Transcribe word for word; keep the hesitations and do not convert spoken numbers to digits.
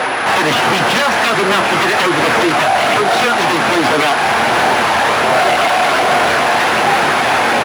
He just has enough to get it over the speaker. He'll certainly be pleased with that.